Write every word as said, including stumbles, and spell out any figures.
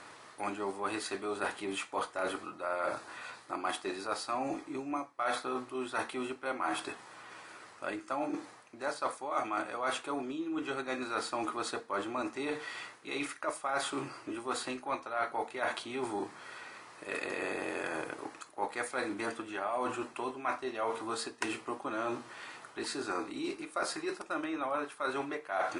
onde eu vou receber os arquivos exportados da, da masterização e uma pasta dos arquivos de pré-master. Tá? Então, dessa forma, eu acho que é o mínimo de organização que você pode manter, e aí fica fácil de você encontrar qualquer arquivo, é, qualquer fragmento de áudio, todo o material que você esteja procurando, precisando. E, e facilita também na hora de fazer um backup.